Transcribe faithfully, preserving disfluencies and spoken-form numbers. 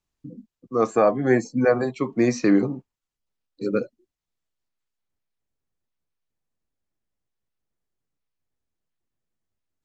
Nasıl abi? Mevsimlerden en çok neyi seviyorsun? Ya da